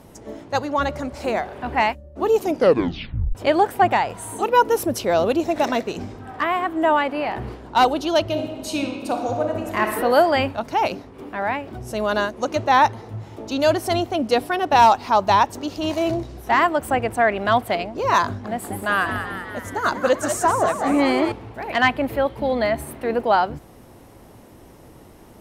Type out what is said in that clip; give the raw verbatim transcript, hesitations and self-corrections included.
that we want to compare. Okay. What do you think that is? It looks like ice. What about this material? What do you think that might be? I have no idea. Uh, would you like to, to hold one of these pieces? Absolutely. Okay. All right. So you want to look at that. Do you notice anything different about how that's behaving? That looks like it's already melting. Yeah. And this is not. It's not, but it's a solid, right? Mm-hmm. Right. And I can feel coolness through the gloves.